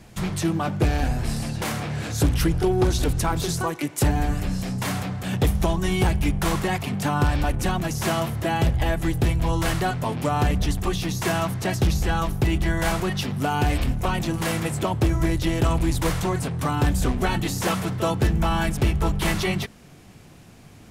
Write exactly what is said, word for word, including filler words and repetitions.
Me to my best, so treat the worst of times just like a test. If only I could go back in time, I'd tell myself that everything will end up alright. Just push yourself, test yourself, figure out what you like, and find your limits, don't be rigid, always work towards a prime. Surround yourself with open minds, people can change your